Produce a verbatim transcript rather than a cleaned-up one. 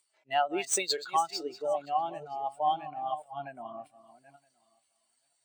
Now these things are constantly going on and off, on and off, on and off, on and off.